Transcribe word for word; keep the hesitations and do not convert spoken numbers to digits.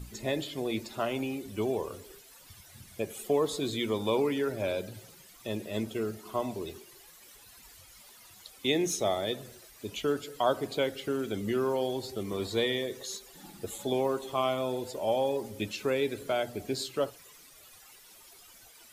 intentionally tiny door that forces you to lower your head and enter humbly. Inside, the church architecture, the murals, the mosaics, the floor tiles all betray the fact that this structure